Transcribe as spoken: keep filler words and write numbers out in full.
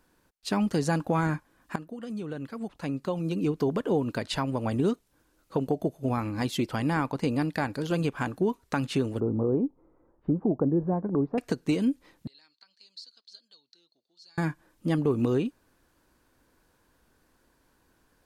Trong thời gian qua, Hàn Quốc đã nhiều lần khắc phục thành công những yếu tố bất ổn cả trong và ngoài nước. Không có cuộc khủng hoảng hay suy thoái nào có thể ngăn cản các doanh nghiệp Hàn Quốc tăng trưởng và đổi mới. Chính phủ cần đưa ra các đối sách thực tiễn để làm tăng thêm sức hấp dẫn đầu tư của quốc gia nhằm đổi mới,